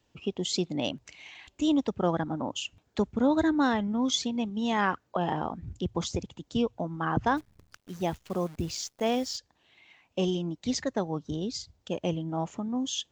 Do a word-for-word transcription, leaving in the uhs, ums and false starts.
περιοχή του Σίδνεϊ. Τι είναι το πρόγραμμα νους? Το πρόγραμμα νους είναι μια ε, υποστηρικτική ομάδα για φροντιστές ελληνικής καταγωγής και ελληνόφωνους